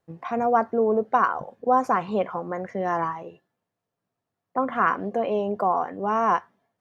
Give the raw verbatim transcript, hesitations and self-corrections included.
ธนวัฒน์รู้หรือเปล่าว่าสาเหตุของมันคืออะไร? ต้องถามตัวเองก่อนว่า